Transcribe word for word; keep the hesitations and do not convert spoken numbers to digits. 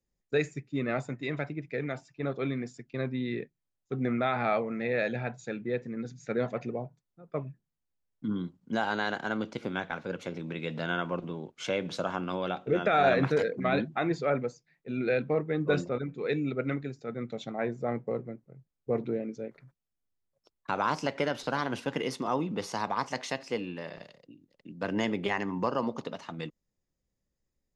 زي السكينه مثلا، انت ينفع تيجي تكلمني على السكينه وتقول لي ان السكينه دي المفروض نمنعها، او ان هي لها سلبيات ان الناس بتستخدمها في قتل بعض؟ لا طبعا. امم لا، انا انا انا متفق معاك على فكره بشكل كبير جدا. انا برضو شايف بصراحه ان هو لا، طب انت ما- بدل ما انت مع... احتاج. عندي سؤال بس، ال- الباور بوينت ده استخدمته ايه؟ البرنامج اللي استخدمته عشان عايز اعمل باور بوينت برضه يعني زي كده؟ هبعت لك كده بصراحه، انا مش فاكر اسمه قوي، بس هبعت لك شكل ال- البرنامج يعني من بره، ممكن تبقى تحمله.